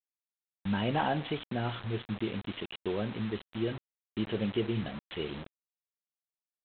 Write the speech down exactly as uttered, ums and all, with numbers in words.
Meiner Ansicht nach müssen wir in die Sektoren investieren, die zu den Gewinnern zählen.